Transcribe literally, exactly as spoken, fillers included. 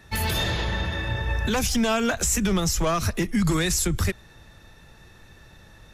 La finale, c'est demain soir et Hugo S se prépare.